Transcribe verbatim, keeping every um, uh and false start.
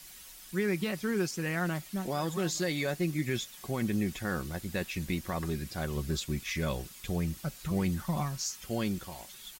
really get through this today, aren't I? Not well, I was going to say, you. I think you just coined a new term. I think that should be probably the title of this week's show. Toin, a toin, toin costs. Toin costs.